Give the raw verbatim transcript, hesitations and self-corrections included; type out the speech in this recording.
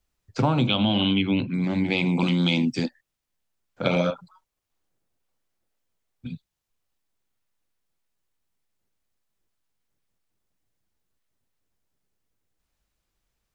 Elettronica, mo non mi, non mi vengono in mente. Eh,